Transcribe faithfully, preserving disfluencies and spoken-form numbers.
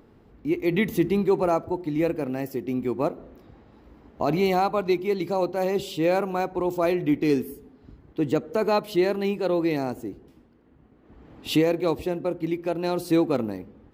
ये edit setting के ऊपर आपको क्लियर करना है, सेटिंग के ऊपर। और ये यहाँ पर देखिए लिखा होता है शेयर माय प्रोफाइल डिटेल्स। तो जब तक आप शेयर नहीं करोगे, यहाँ से शेयर के ऑप्शन पर क्लिक करना है और सेव करना है।